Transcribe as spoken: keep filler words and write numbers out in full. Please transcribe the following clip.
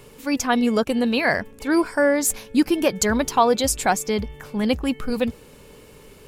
every time you look in the mirror. Through Hers, you can get dermatologist-trusted, clinically proven